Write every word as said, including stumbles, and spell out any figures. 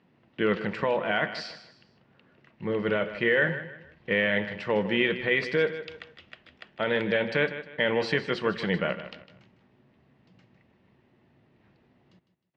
do a Control X, move it up here, and Control V to paste it, unindent it, and we'll see if this works any better.